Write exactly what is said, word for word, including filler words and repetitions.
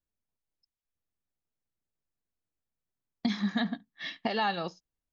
Helal olsun.